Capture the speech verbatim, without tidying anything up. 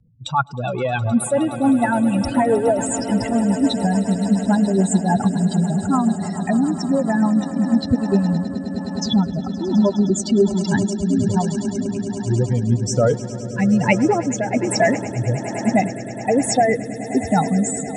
Talked about, yeah. Instead of going down the entire list and telling you each of them, because you can find a list of that on I G N dot com, I wanted to go around and each pick a game to talk about. And we'll do this two or three times to give you how it's going. Are you looking at me to start? I mean, I, you don't have to start. I can start. Okay. Okay. I will start with films.